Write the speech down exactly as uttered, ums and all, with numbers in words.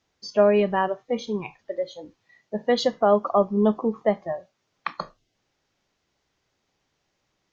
A story about a fishing expedition, the fisher folk of Nuku Whetau.